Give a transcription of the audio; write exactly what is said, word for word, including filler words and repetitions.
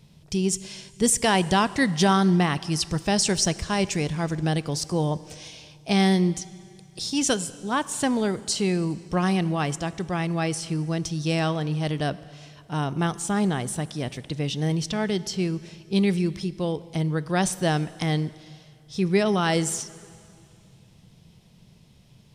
This guy, Doctor John Mack, he's a professor of psychiatry at Harvard Medical School, and he's a lot similar to Brian Weiss, Doctor Brian Weiss, who went to Yale and he headed up uh, Mount Sinai Psychiatric Division. And then he started to interview people and regress them, and he realized